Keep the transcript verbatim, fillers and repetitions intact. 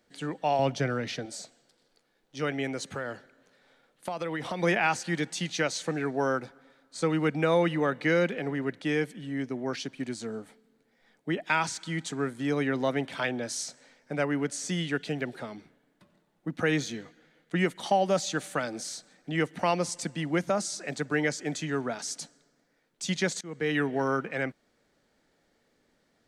through all generations. Join me in this prayer. Father, we humbly ask you to teach us from your word so we would know you are good and we would give you the worship you deserve. We ask you to reveal your loving kindness and that we would see your kingdom come. We praise you, for you have called us your friends, and you have promised to be with us and to bring us into your rest. Teach us to obey your word and